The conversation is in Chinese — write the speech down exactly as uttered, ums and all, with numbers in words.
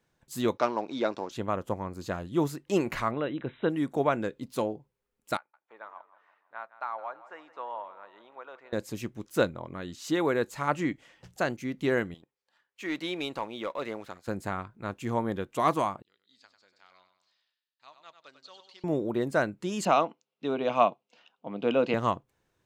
只有刚龙一羊头先发的状况之下，又是硬扛了一个胜率过半的一周，赞，非常好。那打完这一周哦，那也因为乐天的持续不振哦，那以些微的差距暂居第二名，距第一名统一有 二点五 场胜差，那距后面的爪爪有一场胜差咯。好，那本周天母五连战第一场六月六号，我们对乐天哈。